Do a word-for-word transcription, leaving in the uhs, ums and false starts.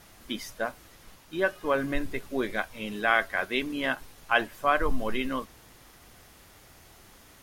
Pista y actualmente juega en la Academia Alfaro Moreno.